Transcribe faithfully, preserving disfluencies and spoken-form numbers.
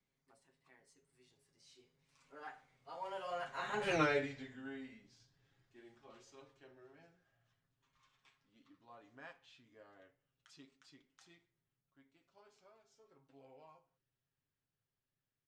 Must have parent supervision for this shit. Alright, I want it on one hundred eighty degrees. Getting closer, cameraman. You get your bloody match, you go tick, tick, tick. Quick, get closer, it's not going to blow up.